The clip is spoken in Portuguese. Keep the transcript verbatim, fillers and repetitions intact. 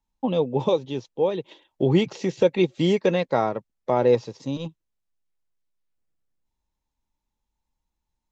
né? Eu gosto de spoiler. O Rick se sacrifica, né, cara? Parece assim.